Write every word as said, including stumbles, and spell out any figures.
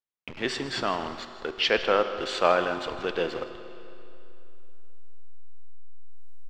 hissing sounds that shattered the silence of the desert.